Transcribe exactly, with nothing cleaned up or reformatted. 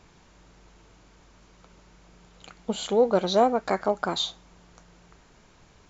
услуга ржала как алкаш